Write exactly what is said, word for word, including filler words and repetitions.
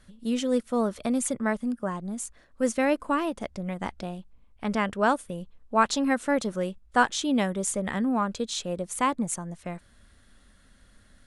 usually full of innocent mirth and gladness, was very quiet at dinner that day, and Aunt Wealthy, watching her furtively, thought she noticed an unwonted shade of sadness on the fair